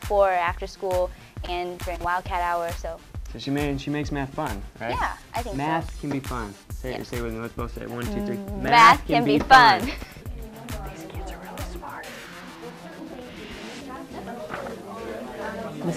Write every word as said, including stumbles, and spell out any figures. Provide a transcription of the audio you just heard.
before or after school and during Wildcat Hour. So So she made she makes math fun, right? Yeah, I think math so. Math can be fun. Say, yeah. say with me. Let's both say it. One, two, three. Math, math can, can be, be fun. fun. These kids are really smart.